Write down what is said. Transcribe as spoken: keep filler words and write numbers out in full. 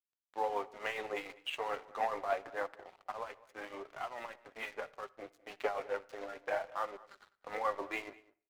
role is mainly short, going by example. I like to, I don't like to be that person to speak out and everything like that. I'm, I'm more of a lead